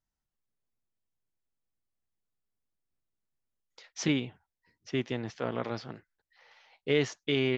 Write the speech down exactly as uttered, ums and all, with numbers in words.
Sí, sí, tienes toda la razón. Es, eh,